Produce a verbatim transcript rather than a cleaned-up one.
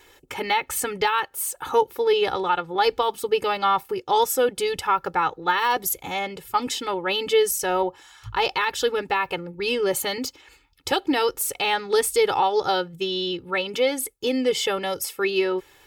connect some dots. Hopefully a lot of light bulbs will be going off. We also do talk about labs and functional ranges. So I actually went back and re-listened, took notes, and listed all of the ranges in the show notes for you.